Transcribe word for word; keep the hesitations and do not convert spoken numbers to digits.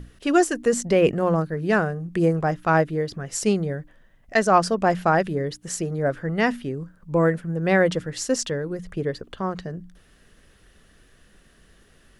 He was at this date no longer young, being by five years my senior, as also by five years the senior of her nephew, born from the marriage of her sister with Peters of Taunton.